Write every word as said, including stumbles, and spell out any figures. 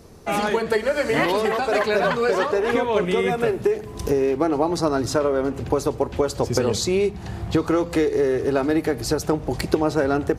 cincuenta y nueve minutos, no, ¿estás declarando pero, eso? Pero te digo, porque obviamente, eh, bueno, vamos a analizar obviamente puesto por puesto, sí, pero señor. sí, yo creo que eh, el América quizás está un poquito más adelante